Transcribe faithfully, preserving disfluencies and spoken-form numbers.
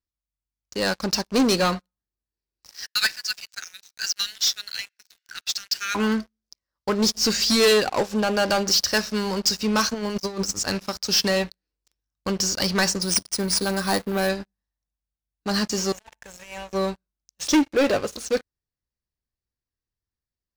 der Kontakt weniger. Aber ich finde es auf jeden Fall auch, also man muss schon einen gesunden Abstand haben und nicht zu viel aufeinander dann sich treffen und zu viel machen und so. Das ist einfach zu schnell. Und das ist eigentlich meistens so, dass die Beziehungen zu lange halten, weil man hat sie so gesehen, so. Das klingt blöd, aber es ist wirklich